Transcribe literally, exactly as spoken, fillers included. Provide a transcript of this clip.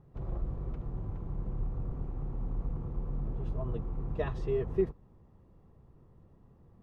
Just on the gas here, fifty